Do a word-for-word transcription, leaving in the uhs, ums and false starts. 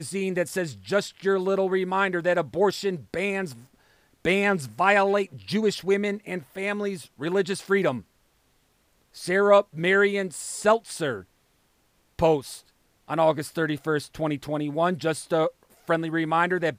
magazine that says, just your little reminder that abortion bans bans violate Jewish women and families' religious freedom. Sarah Marion Seltzer post on August thirty-first, twenty twenty-one. Just a friendly reminder that